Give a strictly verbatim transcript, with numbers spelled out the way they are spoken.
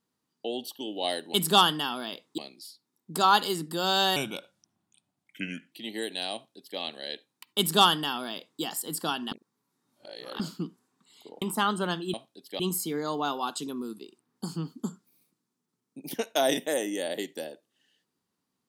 old school wired ones. It's gone now, right? Ones. God is good. Can you can you hear it now? It's gone, right? It's gone now, right? Yes, it's gone now. Uh, yeah. Cool. It sounds when I'm eating, oh, eating cereal while watching a movie. I, yeah, I hate that.